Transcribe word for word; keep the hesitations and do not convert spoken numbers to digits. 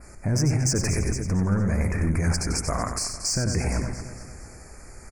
As he hesitated, the mermaid, who guessed his thoughts, said to him,